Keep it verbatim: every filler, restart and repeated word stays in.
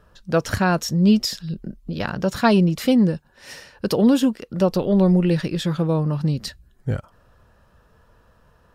Dat gaat niet, ja, dat ga je niet vinden. Het onderzoek dat eronder moet liggen is er gewoon nog niet. Ja.